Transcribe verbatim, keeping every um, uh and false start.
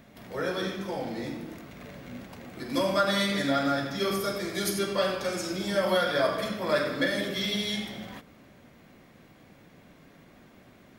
Wherever you call me, with no money and an idea of starting a newspaper in Tanzania where there are people like Mengi,